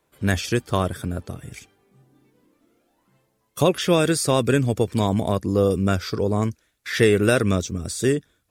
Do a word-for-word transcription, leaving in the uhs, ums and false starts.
Nəşri tarixinə dair. Xalq şairi Sabirin Hop-Hopnamə adlı məşhur olan şeirlər məcmuəsi